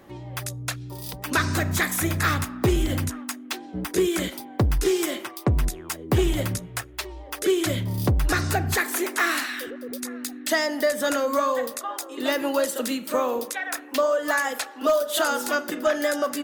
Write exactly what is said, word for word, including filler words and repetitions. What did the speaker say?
Michael Jackson, I beat it, beat it, beat it, beat it, beat it. Michael Jackson, I. Ten days on a roll, eleven ways to be pro. More life, more trust, my people never be.